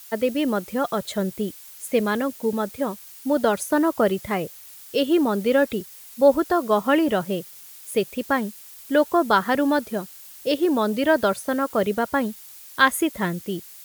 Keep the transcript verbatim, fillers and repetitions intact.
ଦେବୀ ମଧ୍ୟ ଅଛନ୍ତି, ସେମାନଙ୍କୁ ମଧ୍ୟ ମୁଁ ଦର୍ଶନ କରିଥାଏ। ଏହି ମନ୍ଦିରଟି ବହୁତ ଗହଳି ରହେ, ସେଥିପାଇଁ ଲୋକ ବାହାରୁ ମଧ୍ୟ ଏହି ମନ୍ଦିର ଦର୍ଶନ କରିବା ପାଇଁ ଆସିଥାନ୍ତି।